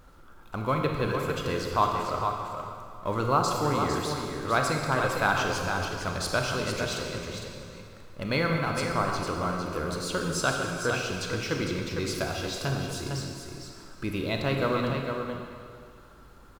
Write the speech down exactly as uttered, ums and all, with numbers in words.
I'm going to pivot for today's Apocrypha. Over the last four years, the rising tide of fascism has become especially interesting. It may or may not surprise you to learn that there is a certain sect of Christians contributing to these fascist tendencies, be the anti-government,